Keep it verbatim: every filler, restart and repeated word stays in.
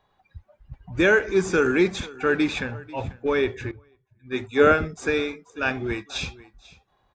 There is a rich tradition of poetry in the Guernsey language.